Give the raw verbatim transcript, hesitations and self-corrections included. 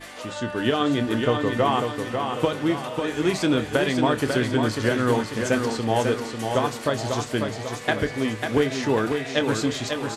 She's super young in, in Coco Gauff, but we've, but at least in the betting markets, there's been this general consensus among all that Gauff's price has just been epically way short ever since she's